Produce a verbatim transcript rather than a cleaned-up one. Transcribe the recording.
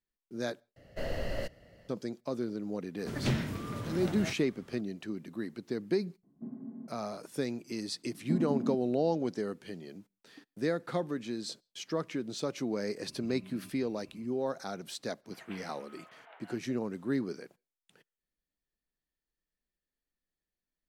that something other than what it is. And they do shape opinion to a degree, but their big uh, thing is if you don't go along with their opinion, their coverage is structured in such a way as to make you feel like you're out of step with reality because you don't agree with it.